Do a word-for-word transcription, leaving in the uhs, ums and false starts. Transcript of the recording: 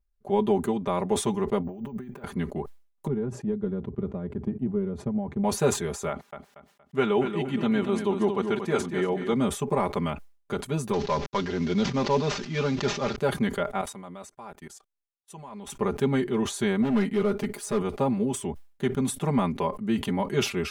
kuo daugiau darbo su grupe būdų bei technikų, kurias jie galėtų pritaikyti įvairiose mokymo sesijose. Vėliau, įgydami vis daugiau patirties bei augdami, supratome, kad vis dėlto pagrindinis metodas, įrankis ar technika esame mes patys. Sumanūs pratimai ir užsiėmimai yra tik savita mūsų, kaip instrumento veikimo išraiška.